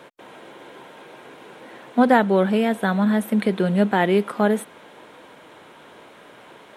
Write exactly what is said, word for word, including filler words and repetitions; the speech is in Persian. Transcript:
ما در برهه‌ای از زمان هستیم که دنیا برای کار